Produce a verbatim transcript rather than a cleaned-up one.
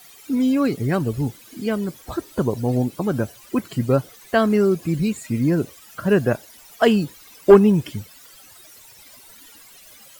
ꯃꯤꯑꯣꯏ ꯑꯌꯥꯝꯕꯕꯨ ꯌꯥꯝꯅ ꯐꯠꯇꯕ ꯃꯑꯣꯡ ꯑꯃꯗ ꯎꯠꯈꯤꯕ ꯇꯥꯃꯤꯜ ꯇꯤ ꯚꯤ ꯁꯤꯔꯤꯌꯦꯜ ꯈꯔꯗ ꯑꯩ ꯑꯣꯅꯤꯡꯈꯤ꯫